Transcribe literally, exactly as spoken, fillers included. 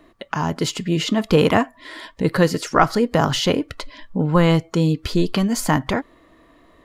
uh, distribution of data because it's roughly bell-shaped with the peak in the center.